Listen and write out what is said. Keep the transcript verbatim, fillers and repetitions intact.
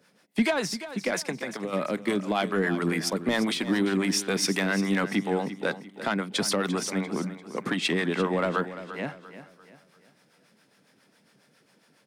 If you guys, if you guys can think of a, a good library release, like, man, we should re-release this again, you know, people that kind of just started listening would appreciate it or whatever. Yeah.